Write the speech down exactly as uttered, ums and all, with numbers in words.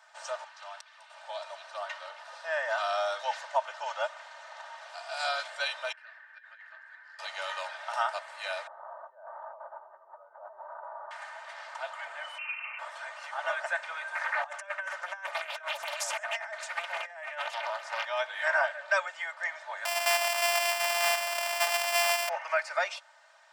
Several times, not for quite a long time though. Yeah, yeah. Um, what, for public order? Uh, they make up, they make up things as they go along. Uh-huh. Uh, yeah. I agree with everything. Thank you. I know exactly what you're talking about. I don't know the Malandi example. You said it actually. Yeah, yeah. That's what I'm saying either. No, no. Know whether you agree with what you're saying. What the motivation?